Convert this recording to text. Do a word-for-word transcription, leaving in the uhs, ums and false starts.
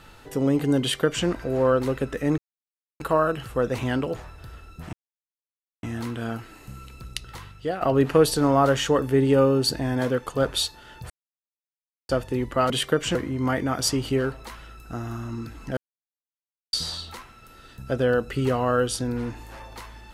The link in the description, or look at the end card for the handle. And uh, yeah, I'll be posting a lot of short videos and other clips, stuff that you probably description you might not see here. Um, other P Rs and